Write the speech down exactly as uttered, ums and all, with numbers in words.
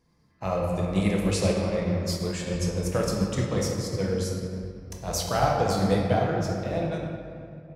of the need of recycling solutions, and it starts in two places. There's uh, scrap as you make batteries, and